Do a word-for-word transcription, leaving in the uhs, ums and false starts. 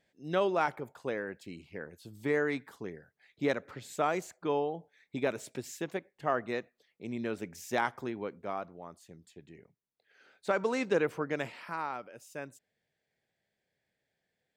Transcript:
No lack of clarity here. It's very clear. He had a precise goal. He got a specific target, and he knows exactly what God wants him to do. So I believe that if we're going to have a sense